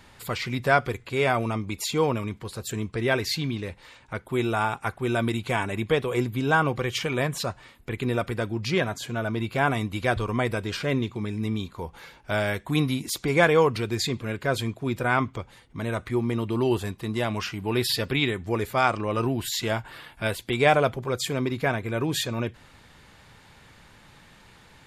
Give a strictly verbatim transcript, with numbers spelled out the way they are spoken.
facilità perché ha un'ambizione, un'impostazione imperiale simile a quella, a quella americana. E ripeto, è il villano per eccellenza perché nella pedagogia nazionale americana è indicato ormai da decenni come il nemico. Eh, quindi spiegare oggi, ad esempio, nel caso in cui Trump, in maniera più o meno dolosa, intendiamoci, volesse aprire, vuole farlo alla Russia, eh, spiegare alla popolazione americana che la Russia non è